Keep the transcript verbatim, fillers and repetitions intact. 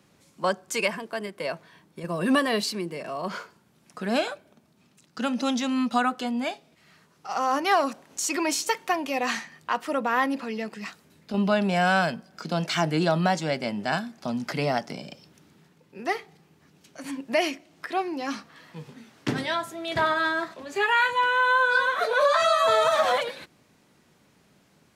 멋지게 한 건 했대요. 얘가 얼마나 열심히인데요. 그래? 그럼 돈 좀 벌었겠네? 아, 아니요. 지금은 시작 단계라 앞으로 많이 벌려고요. 돈 벌면 그 돈 다 너희 엄마 줘야 된다. 넌 그래야 돼. 네? 네, 그럼요. 다녀왔습니다. 어머, 사랑아.